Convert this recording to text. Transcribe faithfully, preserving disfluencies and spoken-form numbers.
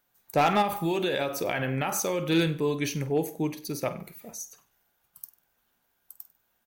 Danach wurde er zu einem nassau-dillenburgischen Hofgut zusammengefasst.